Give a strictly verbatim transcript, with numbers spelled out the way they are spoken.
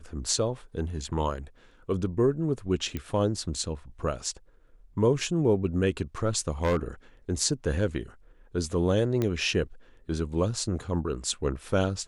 of himself and his mind, of the burden with which he finds himself oppressed. Motion what would make it press the harder and sit the heavier, as the landing of a ship is of less encumbrance when fast